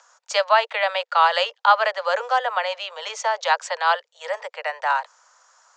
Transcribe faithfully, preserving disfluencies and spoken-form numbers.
செவ்வாய்க்கிழமை காலை அவரது வருங்கால மனைவி மெலிசா ஜாக்சனால் இறந்து கிடந்தார்.